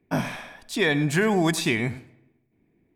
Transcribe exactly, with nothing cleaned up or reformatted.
唉，简直无情。